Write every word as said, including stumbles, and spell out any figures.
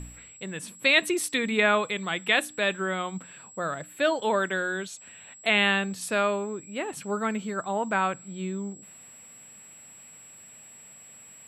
in this fancy studio in my guest bedroom where I fill orders. And so, yes, we're going to hear all about you